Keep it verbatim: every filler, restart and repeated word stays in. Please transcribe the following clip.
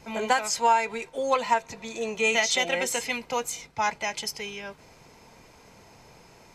And that's why we all have to be engaged. De aceea trebuie să fim toți parte a acestui